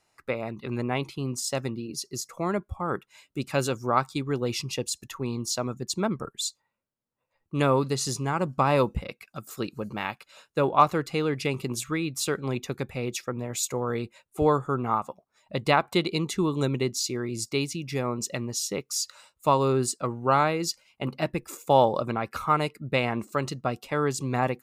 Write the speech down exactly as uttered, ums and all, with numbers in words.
band in the nineteen seventies is torn apart because of rocky relationships between some of its members. No, this is not a biopic of Fleetwood Mac, though author Taylor Jenkins Reid certainly took a page from their story for her novel. Adapted into a limited series, Daisy Jones and the Six follows a rise and epic fall of an iconic band fronted by charismatic